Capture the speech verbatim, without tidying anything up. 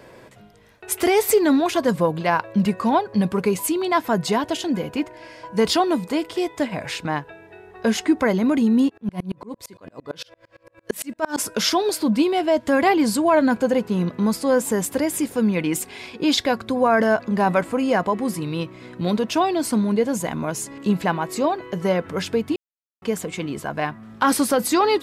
Stresi në moshat e vogla ndikon në përkeqësimin afatgjatë të shëndetit dhe çon në vdekje të hershme. Është ky paralajmërimi nga një grup psikologësh. Sipas shumë studimeve të realizuara në këtë drejtim, mësohet se stresi i fëmijërisë i shkaktuar nga varfëria apo abuzimi mund të çojë në sëmundje të zemrës, inflamacion dhe përshpejtim të qelizave. Asociacioni